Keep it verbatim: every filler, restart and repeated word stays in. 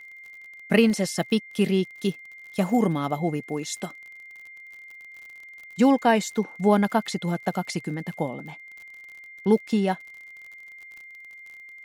Prinsessa Pikkiriikki ja hurmaava huvipuisto. Julkaistu vuonna kaksituhattakaksikymmentäkolme. Lukija